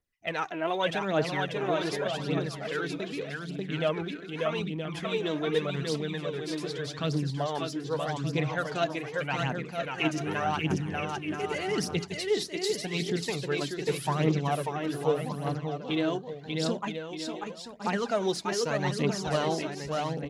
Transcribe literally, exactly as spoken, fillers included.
And I, and I don't want to generalize here. There's a big deal. You know, you know, you know, I'm sure you know women, whether it's women, whether it's sisters, cousins, moms, girlfriends, get a haircut, get a haircut, not haircut. It's not, it's not, it is, it is, it's just the nature of things, right? Like it defines a lot of people, you know, you know, you know. So I, so I look on Will Smith's side and I think, well, well,